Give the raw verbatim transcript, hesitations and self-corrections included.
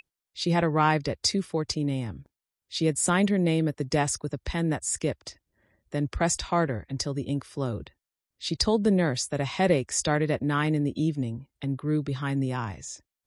She had arrived at two fourteen a m She had signed her name at the desk with a pen that skipped, then pressed harder until the ink flowed. She told the nurse that a headache started at nine in the evening and grew behind the eyes.